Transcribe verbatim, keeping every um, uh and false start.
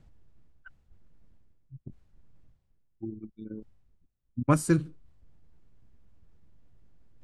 ممثل.